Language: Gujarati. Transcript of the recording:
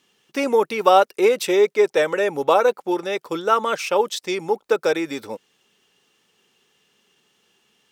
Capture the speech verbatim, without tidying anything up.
સૌથી મોટી વાત એ છે કે તેમણે મુબારકપુરને ખુલ્લામાં શૌચથી મુક્ત કરી દીધું.